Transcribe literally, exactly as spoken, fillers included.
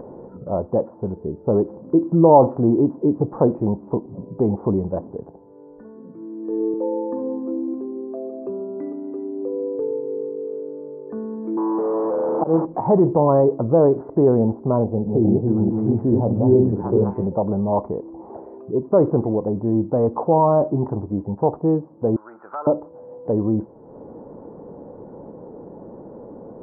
uh, debt facilities. So it's it's largely it's it's approaching fu- being fully invested. Headed by a very experienced management team who, who have years of experience in the Dublin market. It's very simple what they do. They acquire income-producing properties, they redevelop, they re